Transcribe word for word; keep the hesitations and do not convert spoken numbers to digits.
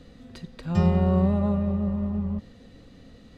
to talk.